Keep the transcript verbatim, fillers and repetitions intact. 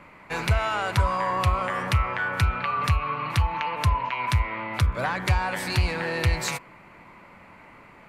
In the door, but I got a feeling.